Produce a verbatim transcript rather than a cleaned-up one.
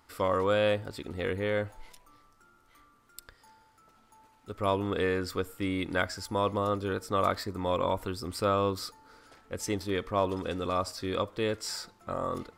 far away, as you can hear here. The problem is with the Nexus mod manager, it's not actually the mod authors themselves. It seems to be a problem in the last two updates, and